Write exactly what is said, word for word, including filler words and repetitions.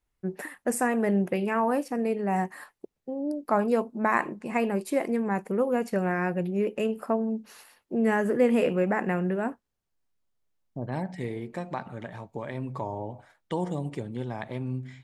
assignment với nhau ấy, cho nên là cũng có nhiều bạn thì hay nói chuyện, nhưng mà từ lúc ra trường là gần như em không à, giữ liên hệ với bạn nào nữa. Ở đó thì các bạn ở đại học của em có tốt không? Kiểu như là em